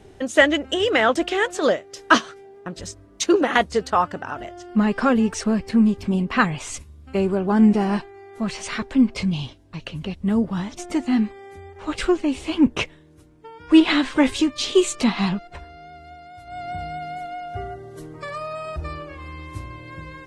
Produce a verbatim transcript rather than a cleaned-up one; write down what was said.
and send an email to cancel it. Oh, I'm just too mad to talk about it. My colleagues were to meet me in Paris. They will wonder what has happened to me. I can get no words to them. What will they think? We have refugees to help.